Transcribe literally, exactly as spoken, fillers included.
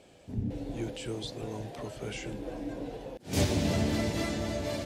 You chose the wrong profession.